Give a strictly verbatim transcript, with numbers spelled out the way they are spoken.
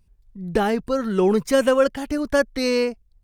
Diaper लोणच्याजवळ का ठेवतात ते?